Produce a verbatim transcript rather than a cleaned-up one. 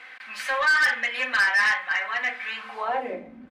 Sawangan malimaran, I wanna drink water.